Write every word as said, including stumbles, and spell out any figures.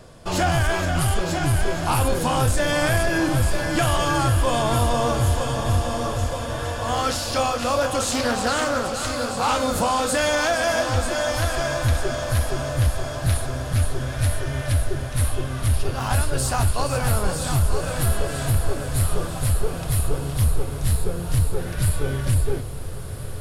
ابو فاضل یا عباس ماشاءالله به تو سینه زن ابو فاضل شده حرم به صفا ببینم